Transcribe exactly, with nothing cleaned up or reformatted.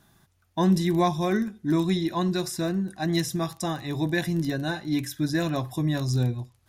Andy Warhol, Laurie Anderson, Agnès Martin et Robert Indiana y exposèrent leurs premières œuvres.